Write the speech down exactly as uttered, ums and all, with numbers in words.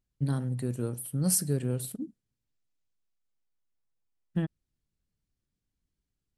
mi görüyorsun? Nasıl görüyorsun? Hı.